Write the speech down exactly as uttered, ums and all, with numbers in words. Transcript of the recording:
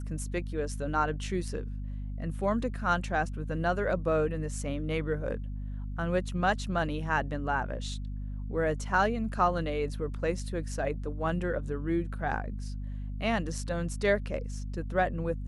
conspicuous though not obtrusive, and formed a contrast with another abode in the same neighborhood, on which much money had been lavished, where Italian colonnades were placed to excite the wonder of the rude crags, and a stone staircase to threaten with